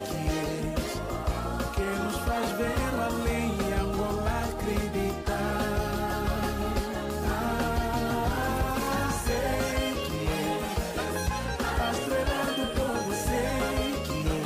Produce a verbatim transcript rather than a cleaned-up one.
que nos faz ver além e Angola acreditar. Ah, sei que é a estrela do povo, sei que é